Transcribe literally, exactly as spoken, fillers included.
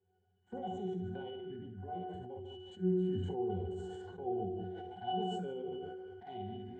For our session today, we'll be going to watch two tutorials called How to Serve and